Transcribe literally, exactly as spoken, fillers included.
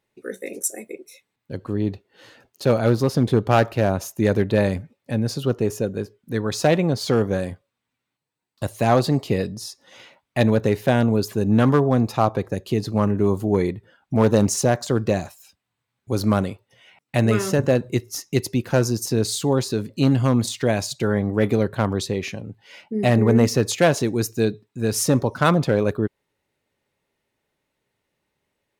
deeper things, I think. Agreed. So I was listening to a podcast the other day, and this is what they said. They, they were citing a survey, a thousand kids, and what they found was the number one topic that kids wanted to avoid more than sex or death was money. And they wow. said that it's it's because it's a source of in-home stress during regular conversation. Mm-hmm. And when they said stress, it was the the simple commentary, like we were